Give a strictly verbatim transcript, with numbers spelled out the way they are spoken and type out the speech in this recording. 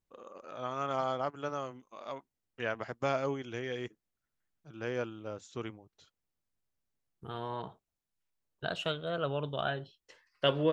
انا الالعاب اللي انا يعني بحبها قوي اللي هي ايه، اللي هي الستوري مود. اه لا شغالة برضو عادي. طب